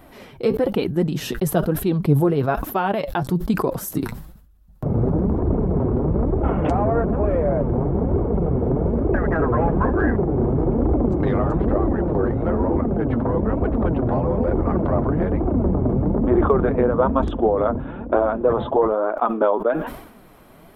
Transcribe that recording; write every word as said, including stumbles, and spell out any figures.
e perché The Dish è stato il film che voleva fare a tutti i costi. Tower clear. There we got a roll program. Neil Armstrong reporting the roll and pitch program which puts Apollo eleven on proper heading. Mi ricordo che eravamo a scuola, uh, andavo a scuola a Melbourne.